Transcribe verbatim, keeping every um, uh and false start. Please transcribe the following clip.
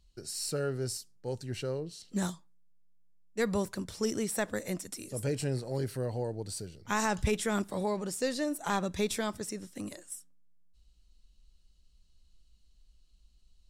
service both your shows? No. They're both completely separate entities. So Patreon is only for Horrible Decisions. I have Patreon for Horrible Decisions. I have a Patreon for See the Thing Is.